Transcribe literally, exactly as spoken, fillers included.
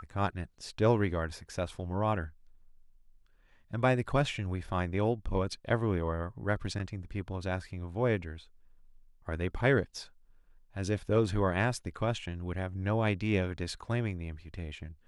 the continent, still regard a successful marauder. And by the question we find the old poets everywhere representing the people as asking of voyagers, are they pirates? As if those who are asked the question would have no idea of disclaiming the imputation,